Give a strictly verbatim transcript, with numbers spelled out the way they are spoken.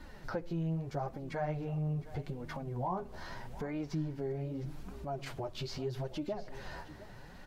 clicking, dropping, dragging, picking which one you want. Very easy, very much what you see is what you get.